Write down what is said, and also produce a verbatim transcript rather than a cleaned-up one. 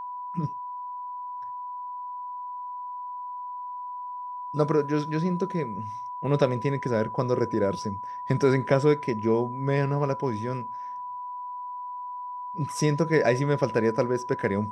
No, pero yo, yo siento que uno también tiene que saber cuándo retirarse. Entonces, en caso de que yo me dé una mala posición, siento que ahí sí me faltaría, tal vez pecaría un